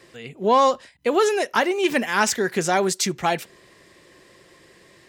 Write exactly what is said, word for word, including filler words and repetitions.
Well, it wasn't that I didn't even ask her because I was too prideful.